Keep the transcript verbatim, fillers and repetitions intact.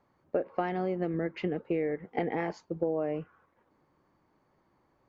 But finally the merchant appeared, and asked the boy